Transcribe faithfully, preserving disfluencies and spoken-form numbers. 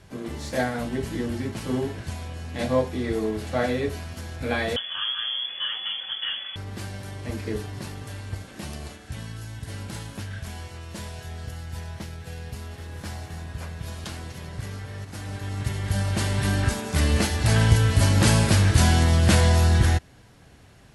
to share with you this tool. I hope you try it. Like. Thank you.